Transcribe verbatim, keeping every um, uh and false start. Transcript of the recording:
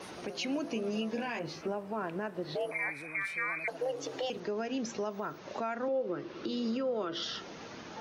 Почему ты не играешь слова? Надо же. Мы теперь говорим слова. Корова и еж.